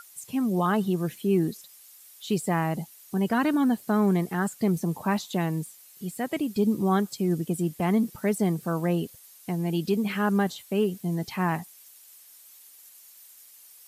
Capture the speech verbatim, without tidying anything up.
ask him why he refused. She said, when I got him on the phone and asked him some questions, he said that he didn't want to because he'd been in prison for rape and that he didn't have much faith in the test.